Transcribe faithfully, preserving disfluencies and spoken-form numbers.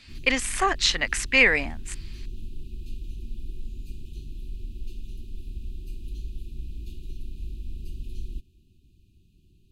It is such an experience.